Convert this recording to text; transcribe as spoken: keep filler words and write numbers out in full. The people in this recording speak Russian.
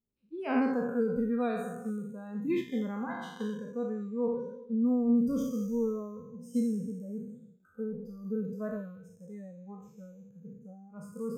И она так перебивается какими-то интрижками, романчиками, которые ее, ну, не то чтобы сильно ей дают какое-то удовлетворение, скорее больше каких-то расстройств.